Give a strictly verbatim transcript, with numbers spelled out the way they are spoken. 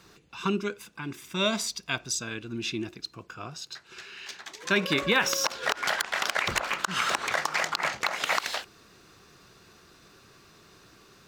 hundredth and first episode of the Machine Ethics Podcast. Thank you. Yes.